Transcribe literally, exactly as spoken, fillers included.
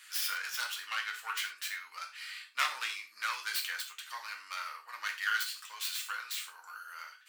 It's, uh, it's absolutely my good fortune to uh, not only know this guest, but to call him uh, one of my dearest and closest friends for uh,